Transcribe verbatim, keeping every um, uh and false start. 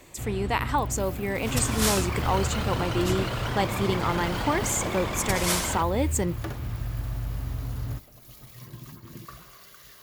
for you that help. So if you're interested in those, you can always check out my baby-led feeding online course about starting solids and